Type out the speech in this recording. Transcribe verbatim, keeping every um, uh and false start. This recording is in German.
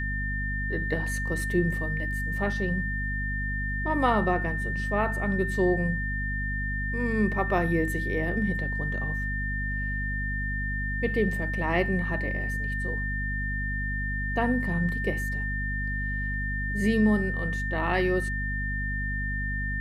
das Kostüm vom letzten Fasching. Mama war ganz in Schwarz angezogen. Papa hielt sich eher im Hintergrund auf. Mit dem Verkleiden hatte er es nicht so. Dann kamen die Gäste. Simon und Darius